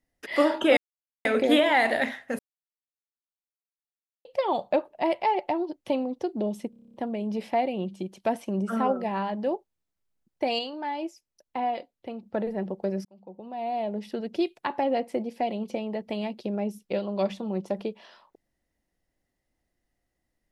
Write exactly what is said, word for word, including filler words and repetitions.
Por quê? O que Porque, era? então, eu, é, é- é um- tem muito doce também diferente. Tipo assim, de Ah, salgado tem, mas é, tem, por exemplo, coisas com cogumelos, tudo que, apesar de ser diferente, ainda tem aqui, mas eu não gosto muito. Só que